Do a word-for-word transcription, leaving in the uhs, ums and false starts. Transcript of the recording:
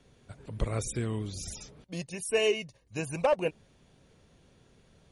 Brussels. B T said the Zimbabwean